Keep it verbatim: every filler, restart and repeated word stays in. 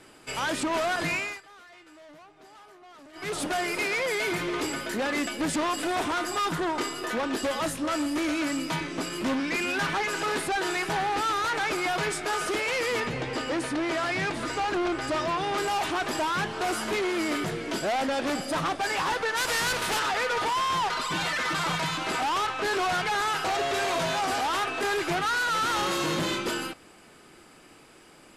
عاشوا غاليين عنهم والله مش باينين، يا ريت تشوفوا حجمكم وانتوا اصلا مين. كل اللي هيسلموا عليا مش ناسين، اسمي هيفضل ينطقوا لو حتى عدى سنين. انا غبت حبني حب نبي ارفع ايده فوق. عبد الوجع عبد الجنان